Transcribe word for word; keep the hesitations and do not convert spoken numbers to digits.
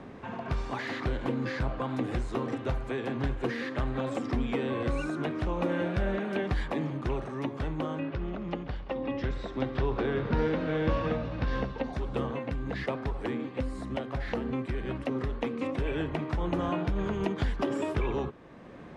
عشق این شبم هزار دفعه نوشتن از روی اسم توه، انگار روح من تو جسم توه. با خودم این شب و هی اسم قشنگ تو رو دیکته میکنم.